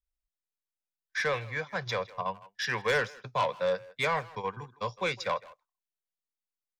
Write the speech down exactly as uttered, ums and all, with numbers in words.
圣约翰教堂是维尔茨堡的第二座路德会教堂。